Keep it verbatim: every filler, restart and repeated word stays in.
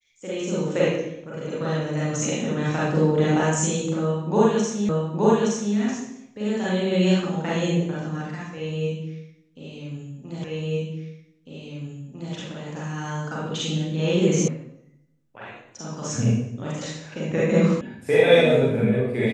Se le dice buffet, porque te pueden vender, no sé, una factura, pancito, golosino golosinas, pero también bebidas como calientes para tomar café, em, em, una chocolatada, un capuchino, y ahí decimos, bueno, son cosas nuestras que entendemos. Sí, no, y nos entendemos que